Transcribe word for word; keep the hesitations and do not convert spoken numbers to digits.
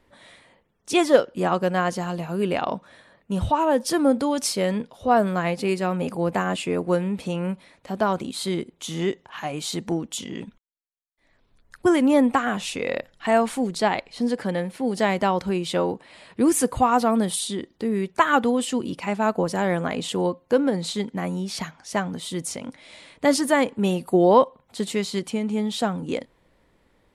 接着也要跟大家聊一聊，你花了这么多钱换来这张美国大学文凭，它到底是值还是不值？为了念大学还要负债，甚至可能负债到退休，如此夸张的事，对于大多数已开发国家的人来说根本是难以想象的事情，但是在美国这却是天天上演。